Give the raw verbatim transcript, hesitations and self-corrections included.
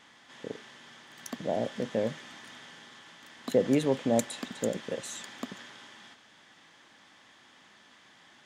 that right there. So yeah, these will connect to like this.